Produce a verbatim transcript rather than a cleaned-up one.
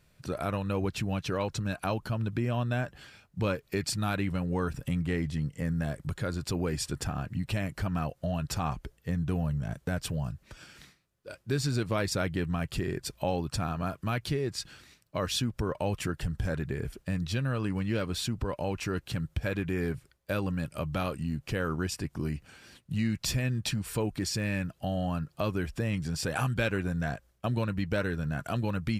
I don't know what you want your ultimate outcome to be on that, but it's not even worth engaging in that because it's a waste of time. You can't come out on top in doing that. That's one. This is advice I give my kids all the time. I, my kids are super ultra competitive. And generally when you have a super ultra competitive element about you characteristically, you tend to focus in on other things and say, I'm better than that. I'm going to be better than that. I'm going to beat